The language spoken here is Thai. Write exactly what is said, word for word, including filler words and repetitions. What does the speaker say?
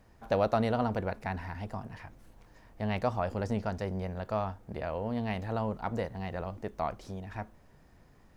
แต่ว่าตอนนี้เรากำลังปฏิบัติการหาให้ก่อนนะครับยังไงก็ขอให้คุณรัชนีกรใจเย็นแล้วก็เดี๋ยวยังไงถ้าเราอัปเดตยังไงเดี๋ยวเราติดต่ออีกทีนะครับ